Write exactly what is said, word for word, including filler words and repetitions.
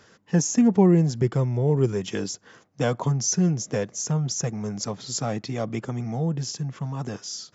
As Singaporeans become more religious, there are concerns that some segments of society are becoming more distant from others.